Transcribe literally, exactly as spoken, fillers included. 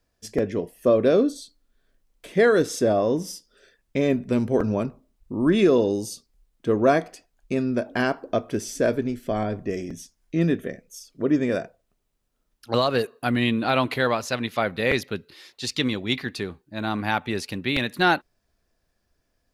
schedule photos, carousels, and the important one, reels, direct in the app up to seventy-five days in advance. What do you think of that? I love it. I mean, I don't care about seventy-five days, but just give me a week or two and I'm happy as can be. And it's not